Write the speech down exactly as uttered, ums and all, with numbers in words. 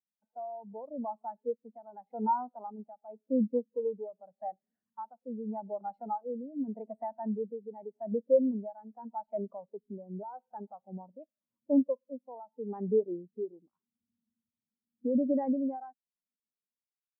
atau bor rumah sakit secara nasional telah mencapai tujuh puluh dua persen. Atas tingginya bor nasional ini, Menteri Kesehatan Budi Gunadisadikin menyarankan pasien covid sembilan belas tanpa komorbid untuk isolasi mandiri di rumah. Budi Gunadi menyarankan